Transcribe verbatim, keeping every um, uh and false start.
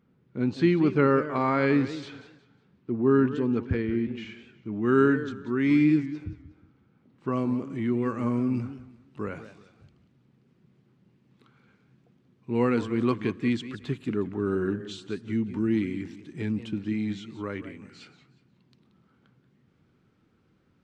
and see with our eyes the words on the page, the words breathed from your own breath. Lord, as we look at these particular words that you breathed into these writings,